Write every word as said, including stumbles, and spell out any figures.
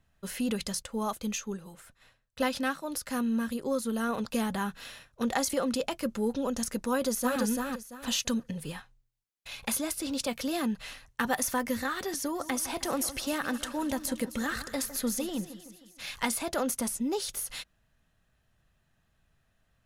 Sophie durch das Tor auf den Schulhof. Gleich nach uns kamen Marie Ursula und Gerda, und als wir um die Ecke bogen und das Gebäude sahen, sahen verstummten wir. Es lässt sich nicht erklären, aber es war gerade so, als hätte uns Pierre Anton dazu gebracht, es zu sehen. Als hätte uns das Nichts